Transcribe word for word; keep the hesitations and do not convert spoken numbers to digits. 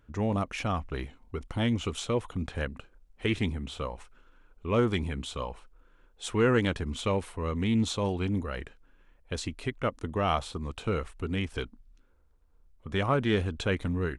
drawn up sharply, with pangs of self-contempt, hating himself, loathing himself, swearing at himself for a mean-souled ingrate, as he kicked up the grass and the turf beneath it. But the idea had taken root.